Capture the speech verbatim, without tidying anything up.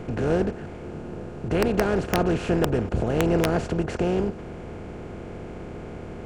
good. Danny Dimes probably shouldn't have been playing in last week's game.